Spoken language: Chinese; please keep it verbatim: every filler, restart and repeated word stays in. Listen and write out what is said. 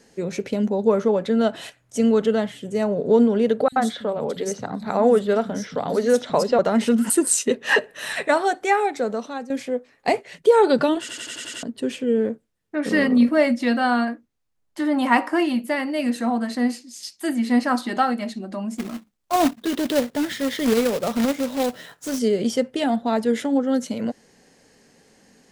有失偏颇，或者说我真的经过这段时间，我我努力的贯彻了我这个想法，而我觉得很爽，我觉得嘲笑当时的自己。然后第二者的话就是，哎，第二个刚就是就是你会觉得，就是你还可以在那个时候的身自己身上学到一点什么东西吗？哦，对对对，当时是也有的，很多时候自己一些变化，就是生活中的潜移默